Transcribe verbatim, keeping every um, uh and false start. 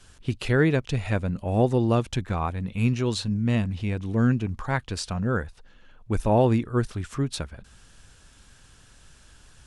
He carried up to heaven all the love to God and angels and men he had learned and practiced on earth, with all the earthly fruits of it.